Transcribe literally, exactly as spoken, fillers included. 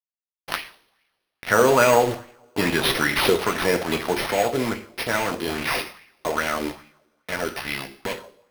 parallel industry. So for example, if we're solving the challenges around energy, but